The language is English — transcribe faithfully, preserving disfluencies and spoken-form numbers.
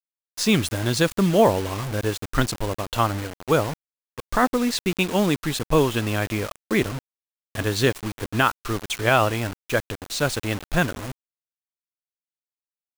Seems then as if the moral law, that is, the principle of autonomy of the will, was properly speaking only presupposed in the idea of freedom, and as if we could not prove its reality and objective necessity independently,